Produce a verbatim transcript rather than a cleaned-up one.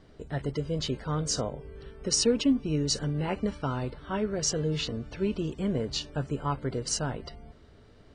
At the Da Vinci console, the surgeon views a magnified, high-resolution three D image of the operative site.